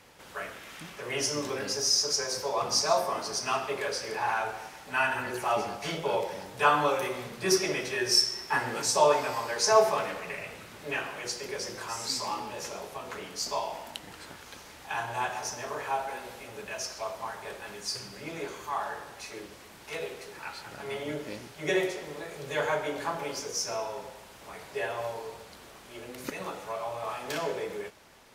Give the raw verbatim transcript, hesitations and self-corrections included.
Right. The reason Linux is successful on cell phones is not because you have nine hundred thousand people downloading disk images and installing them on their cell phone every day. No, it's because it comes on the cell phone pre-installed. And that has never happened in the desktop market, and it's really hard to get it to happen. I mean, you, you get it, there have been companies that sell, like Dell, even in Finland, although I know they do it